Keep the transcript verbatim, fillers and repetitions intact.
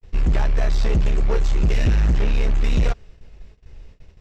Got that shit, nigga, what you need? Me and D